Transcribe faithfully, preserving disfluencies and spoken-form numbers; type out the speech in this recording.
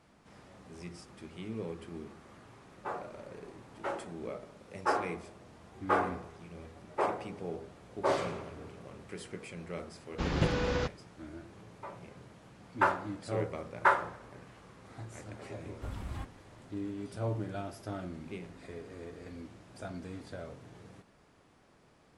Is it to heal or to uh, to uh, enslave? Mm. You know, keep people hooked on, on prescription drugs for their lives. Uh-huh. Yeah. You, you Sorry about that. That's okay. You, you told me last time yeah. in, in some detail